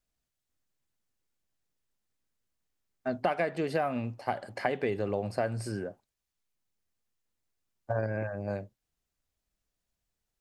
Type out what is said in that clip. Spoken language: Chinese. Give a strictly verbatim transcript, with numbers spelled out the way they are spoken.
呃，大概就像台台北的龙山寺啊。呃，